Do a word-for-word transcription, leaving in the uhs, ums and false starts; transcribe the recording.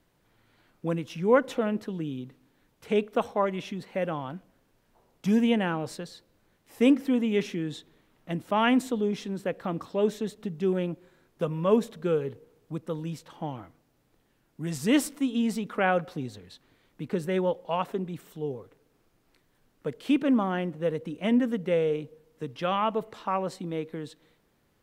When it's your turn to lead, take the hard issues head on, do the analysis, think through the issues, and find solutions that come closest to doing the most good with the least harm. Resist the easy crowd pleasers, because they will often be floored. But keep in mind that at the end of the day, the job of policymakers